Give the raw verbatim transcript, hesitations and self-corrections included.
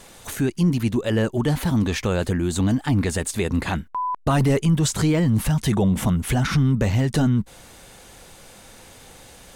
für individuelle oder ferngesteuerte Lösungen eingesetzt werden kann. Bei der industriellen Fertigung von Flaschen, Behältern